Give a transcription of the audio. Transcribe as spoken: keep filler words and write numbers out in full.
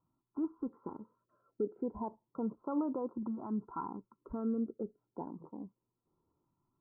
This success, which should have consolidated the empire, determined its downfall.